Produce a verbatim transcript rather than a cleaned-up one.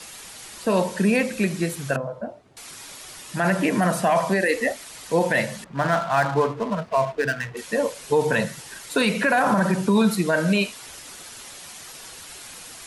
So create click చేసిన తర్వాత మనకి మన సాఫ్ట్వేర్ అయితే ఓపెన్ అయింది. మన ఆర్ట్ బోర్డ్తో మన సాఫ్ట్వేర్ అనేది అయితే ఓపెన్ అయింది. సో ఇక్కడ మనకి టూల్స్ ఇవన్నీ